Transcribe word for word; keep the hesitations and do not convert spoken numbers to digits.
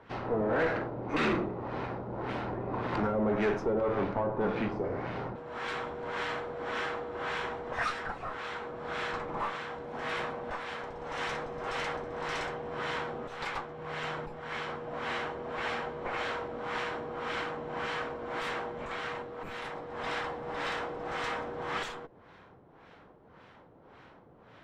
Alright. Now I'm going to get set up and park that piece out.